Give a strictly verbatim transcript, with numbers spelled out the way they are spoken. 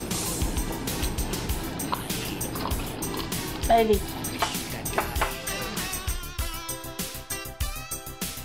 Bailey.